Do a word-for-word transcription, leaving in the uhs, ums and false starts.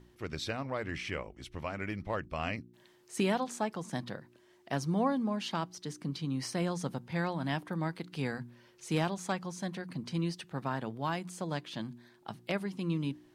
For the Sound Riders Show is provided in part by Seattle Cycle Center. As more and more shops discontinue sales of apparel and aftermarket gear, Seattle Cycle Center continues to provide a wide selection of everything you need.